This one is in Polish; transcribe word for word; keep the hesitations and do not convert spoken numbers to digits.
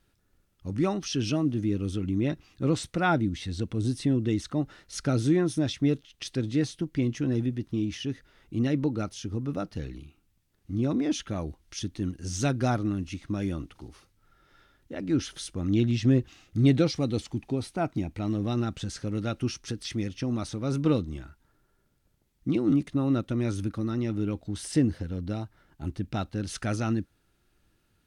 Objąwszy rządy w Jerozolimie, rozprawił się z opozycją judejską, skazując na śmierć czterdziestu pięciu najwybitniejszych i najbogatszych obywateli. Nie omieszkał przy tym zagarnąć ich majątków. Jak już wspomnieliśmy, nie doszła do skutku ostatnia, planowana przez Heroda tuż przed śmiercią masowa zbrodnia. Nie uniknął natomiast wykonania wyroku syn Heroda, Antypater, skazany